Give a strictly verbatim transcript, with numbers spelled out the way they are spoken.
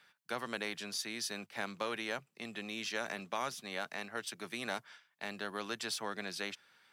government agencies in Cambodia, Indonesia, and Bosnia and Herzegovina, and a religious organization.